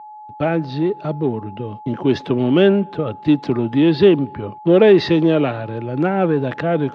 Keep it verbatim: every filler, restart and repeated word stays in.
equipaggi a bordo. In questo momento, a titolo di esempio, vorrei segnalare la nave da carico